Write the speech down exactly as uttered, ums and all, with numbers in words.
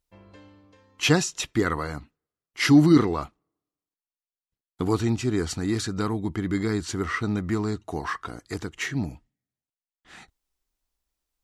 Часть первая. Чувырла. Вот интересно, если дорогу перебегает совершенно белая кошка, это к чему?